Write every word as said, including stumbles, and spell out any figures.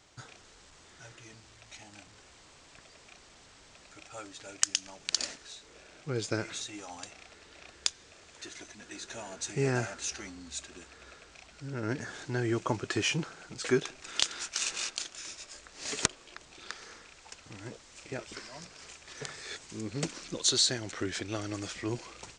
Odeon Canon proposed Odeon Multiplex. Where's that? U C I. Just looking at these cards here, yeah. They had strings to do. Alright, know your competition, that's good. Alright, yep. Mm-hmm. Lots of soundproofing lying on the floor.